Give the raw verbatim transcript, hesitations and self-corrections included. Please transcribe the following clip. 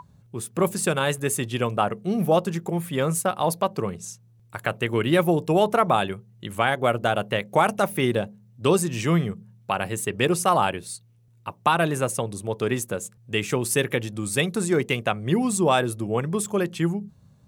Os profissionais decidiram dar um voto de confiança aos patrões. A categoria voltou ao trabalho e vai aguardar até quarta-feira, doze de junho, para receber os salários. A paralisação dos motoristas deixou cerca de duzentos e oitenta mil usuários do ônibus coletivo